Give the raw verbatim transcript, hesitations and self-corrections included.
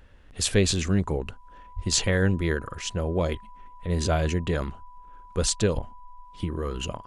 His face is wrinkled, his hair and beard are snow white, and his eyes are dim, but still he rose on.